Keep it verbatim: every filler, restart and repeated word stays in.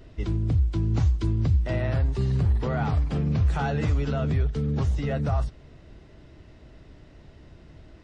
And we're out. Kylie, we love you. We'll see you at the